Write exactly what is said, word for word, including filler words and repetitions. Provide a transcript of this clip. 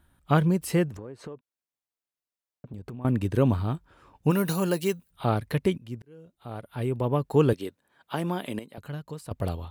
ᱟᱨᱢᱤᱫᱥᱮᱫ voice of ᱧᱩᱛᱩᱢᱟᱱ ᱜᱤᱫᱽᱨᱟᱹ ᱢᱟᱦᱟ ᱩᱱᱩᱰᱷᱟᱹᱣ ᱞᱟᱹᱜᱤᱫ ᱟᱨ ᱠᱟᱹᱴᱤᱡ ᱜᱤᱫᱽᱨᱟᱹ ᱟᱨ ᱟᱭᱳᱼᱵᱟᱵᱟ ᱠᱚ ᱞᱟᱹᱜᱤᱫ ᱟᱭᱢᱟ ᱮᱱᱮᱡ ᱟᱠᱷᱲᱟ ᱠᱚ ᱥᱟᱯᱲᱟᱣᱼᱟ ᱾